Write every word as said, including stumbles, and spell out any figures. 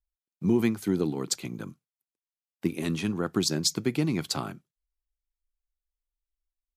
moving through the Lord's kingdom. The engine represents the beginning of time.